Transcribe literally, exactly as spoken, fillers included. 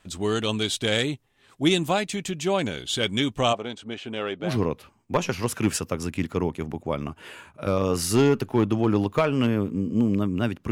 God's Word on this day, we invite you to join us at New Providence Missionary Baptist. Ужгород, бачиш, розкрився так за кілька років буквально. З такої доволі локальної, ну, навіть